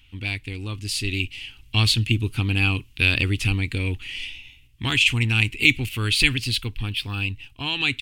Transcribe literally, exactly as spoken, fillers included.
I'm back there. Love the city. Awesome people coming out uh, every time I go. March twenty-ninth, April first, San Francisco Punchline. All my